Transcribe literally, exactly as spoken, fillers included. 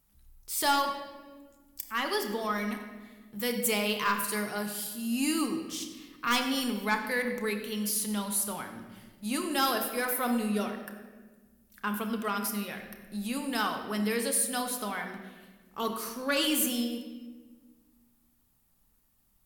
So I was born the day after a huge, I mean record-breaking snowstorm. You know, if you're from New York, I'm from the Bronx, New York, you know when there's a snowstorm, a crazy